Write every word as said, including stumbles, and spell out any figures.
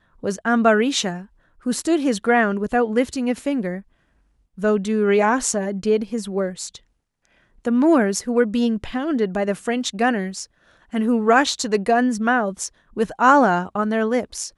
was Ambarisha, who stood his ground without lifting a finger, though Duryasa did his worst. The Moors, who were being pounded by the French gunners, and who rushed to the guns' mouths with Allah on their lips,